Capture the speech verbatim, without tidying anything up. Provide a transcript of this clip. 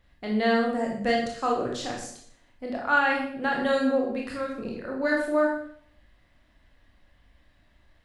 And now that bent hollow chest, and I, not knowing what will become of me, or wherefore,